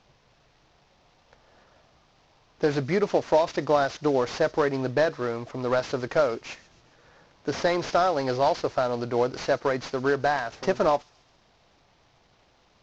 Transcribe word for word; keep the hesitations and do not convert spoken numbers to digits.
There's a beautiful frosted glass door separating the bedroom from the rest of the coach. The same styling is also found on the door that separates the rear bath. Tiffin